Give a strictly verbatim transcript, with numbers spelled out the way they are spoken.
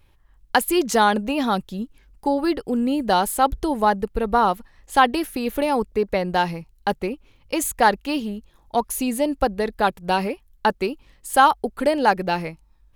ਅਸੀਂ ਜਾਣਦੇ ਹਾਂ ਕਿ ਕੋਵਿਡ ਉੱਨੀ ਦਾ ਸਭ ਤੋਂ ਵੱਧ ਪ੍ਰਭਾਵ ਸਾਡੇ ਫੇਫੜਿਆਂ ਉੱਤੇ ਪੈਂਦਾ ਹੈ ਅਤੇ ਇਸ ਕਰਕੇ ਹੀ ਆਕਸੀਜਨ ਪੱਧਰ ਘਟਦਾ ਹੈ ਅਤੇ ਸਾਹ ਉਖੜਨ ਲੱਗਦਾ ਹੈ।